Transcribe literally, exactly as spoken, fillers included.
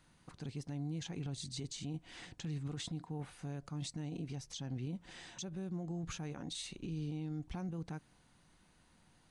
w których jest najmniejsza ilość dzieci, czyli w Bruśniku, w Kąśnej i w Jastrzębi, żeby mógł przejąć. I plan był taki,